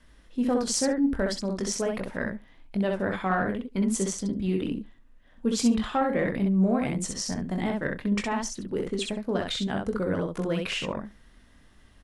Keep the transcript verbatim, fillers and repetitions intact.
He felt a certain personal dislike of her, and of her hard, insistent beauty, which seemed harder and more insistent than ever contrasted with his recollection of the girl of the lake shore.